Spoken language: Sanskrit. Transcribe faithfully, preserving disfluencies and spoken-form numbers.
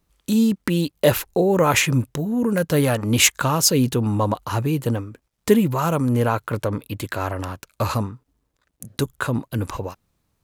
ई पी एफ़् ओ राशिं पूर्णतया निष्कासयितुं मम आवेदनं त्रिवारं निराकृतम् इति कारणात् अहं दुःखम् अनुभवामि।